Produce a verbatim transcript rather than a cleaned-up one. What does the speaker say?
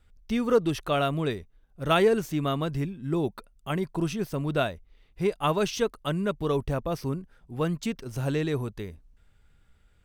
तीव्र दुष्काळामुळे रायलसीमामधील लोक आणि कृषी समुदाय हे आवश्यक अन्न पुरवठ्यापासून वंचित झालेले होते.